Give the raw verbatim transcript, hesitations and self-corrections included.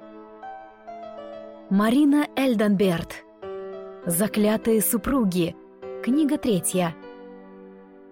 Марина Эльденберт. Заклятые супруги. Книга третья.